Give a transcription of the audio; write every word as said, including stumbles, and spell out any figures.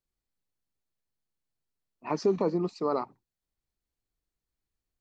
حاسس ان انتوا عايزين نص ملعب.